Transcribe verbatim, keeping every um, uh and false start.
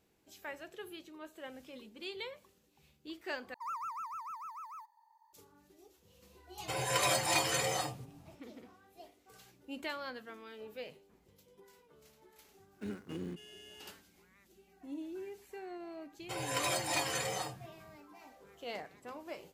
A gente faz outro vídeo mostrando que ele brilha e canta. Então anda pra mãe ver. Isso, que lindo. Quero, então vem.